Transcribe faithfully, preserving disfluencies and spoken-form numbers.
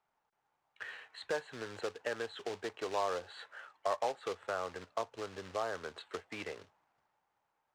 Specimens of Emys orbicularis are also found in upland environments for feeding.